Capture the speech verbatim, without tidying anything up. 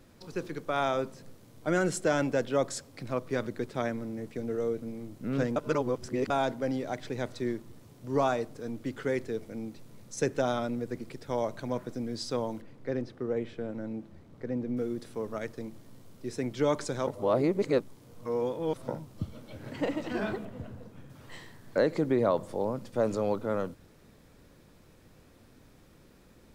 Specific about, I mean, I understand that drugs can help you have a good time and if you're on the road and mm. playing a bit of work. It's bad when you actually have to write and be creative and sit down with a guitar, come up with a new song, get inspiration and get in the mood for writing. Do you think drugs are helpful? Well, you get or awful. It could be helpful. It depends on what kind of